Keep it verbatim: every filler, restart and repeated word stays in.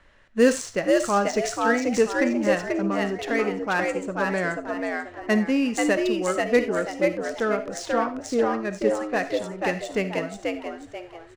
This step this caused step extreme, caused extreme discontent among the trading among classes, trading of, classes America, of America, and these and set to work vigorously to stir up a strong feeling of disaffection against England.